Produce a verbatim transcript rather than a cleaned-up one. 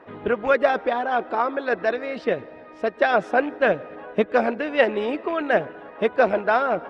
प्रभुअ जा प्यारा कामिल दरवेश सच्चा संत एक हंध वेहनी कोन, एक हंदा